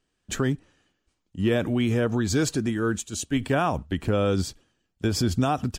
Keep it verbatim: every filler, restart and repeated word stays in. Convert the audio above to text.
country, yet we have resisted the urge to speak out because this is not the